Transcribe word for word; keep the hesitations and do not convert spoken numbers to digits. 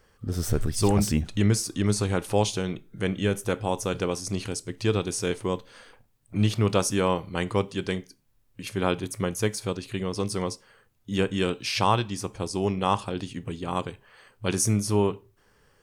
Das ist halt richtig so, und ihr müsst, ihr müsst euch halt vorstellen, wenn ihr jetzt der Part seid, der was es nicht respektiert hat, das Safe Word, nicht nur, dass ihr, mein Gott, ihr denkt, ich will halt jetzt meinen Sex fertig kriegen oder sonst irgendwas, ihr, ihr schadet dieser Person nachhaltig über Jahre. Weil das sind so,